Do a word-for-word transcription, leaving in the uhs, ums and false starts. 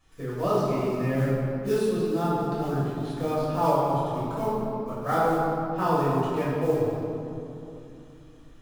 There was game there. This was not the time to discuss how it was to be cooked, but rather how they were to get hold of it.